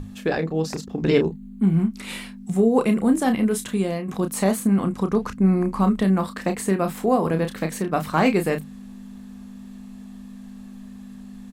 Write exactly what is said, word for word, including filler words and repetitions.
für ein großes Problem. Mhm. Wo in unseren industriellen Prozessen und Produkten kommt denn noch Quecksilber vor oder wird Quecksilber freigesetzt?